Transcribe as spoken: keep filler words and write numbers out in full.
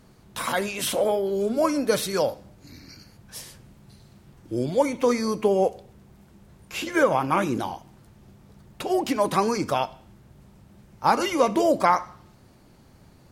大層重いんですよ。重いというとキレはないな。陶器の類か、あるいは銅か。